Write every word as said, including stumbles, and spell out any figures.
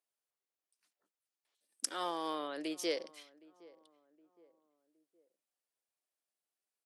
哦，理解。